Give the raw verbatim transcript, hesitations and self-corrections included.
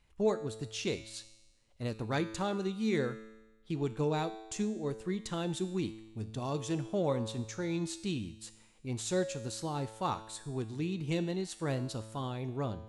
Sport was the chase, and at the right time of the year, he would go out two or three times a week with dogs and horns and trained steeds in search of the sly fox who would lead him and his friends a fine run.